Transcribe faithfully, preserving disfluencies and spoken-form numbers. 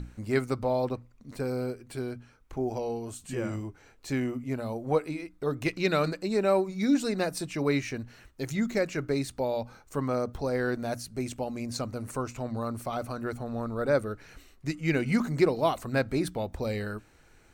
give the ball to to to Pujols to yeah. to you know what or get you know you know usually in that situation, if you catch a baseball from a player and that's baseball means something, first home run, five hundredth home run, whatever, that you know you can get a lot from that baseball player.